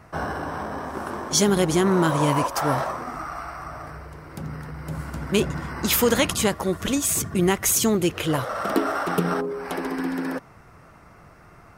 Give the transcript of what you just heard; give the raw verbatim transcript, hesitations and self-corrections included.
J'aimerais bien me marier avec toi. Mais il faudrait que tu accomplisses une action d'éclat.